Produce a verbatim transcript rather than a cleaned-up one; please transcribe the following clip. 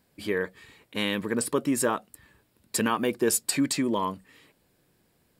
here, and we're going to split these up to not make this too, too long.